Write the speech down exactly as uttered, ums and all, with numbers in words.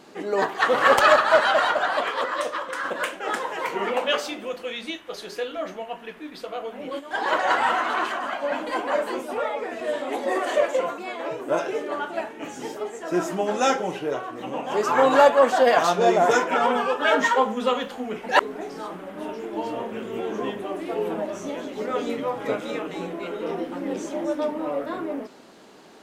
Je vous remercie de votre visite parce que celle-là, je ne m'en rappelais plus, mais ça va revenir. Bah, c'est ce monde-là qu'on cherche. C'est ce monde-là qu'on cherche. Ah, mais exactement. Le problème, je crois que vous avez trouvé.